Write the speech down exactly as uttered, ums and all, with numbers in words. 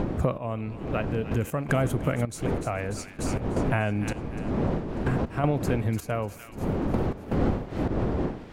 put on, like the, the front guys were putting on slick tyres, and Hamilton himself